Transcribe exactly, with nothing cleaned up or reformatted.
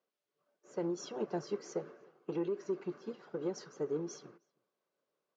Sa mission est un succès et le l'exécutif revient sur sa démission.